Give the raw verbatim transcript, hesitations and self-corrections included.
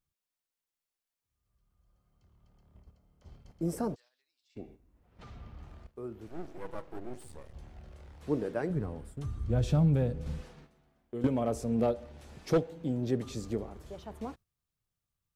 İnsan değerleri için öldürür ya da ölürse bu neden günah olsun? Yaşam ve ölüm arasında çok ince bir çizgi vardır. Yaşatmak